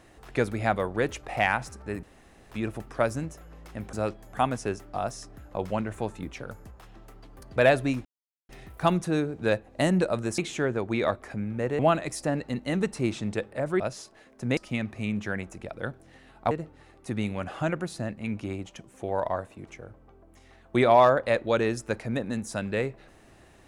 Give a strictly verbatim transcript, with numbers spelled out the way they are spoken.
because we have a rich past, the beautiful present, and promises us a wonderful future. But as we come to the end of this, make sure that we are committed. I want to extend an invitation to every us to make a campaign journey together, to being one hundred percent engaged for our future. We are at what is the Commitment Sunday,